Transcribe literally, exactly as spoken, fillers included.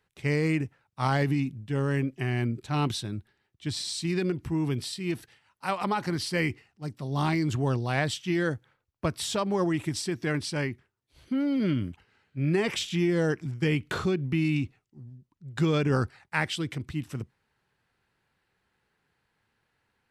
Cade, Ivey, Duren, and Thompson. Just see them improve and see if I, I'm not going to say like the Lions were last year, but somewhere where you could sit there and say, hmm, next year they could be good or actually compete for the